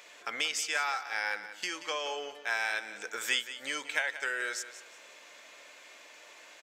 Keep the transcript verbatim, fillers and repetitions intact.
Amicia and Hugo and the new characters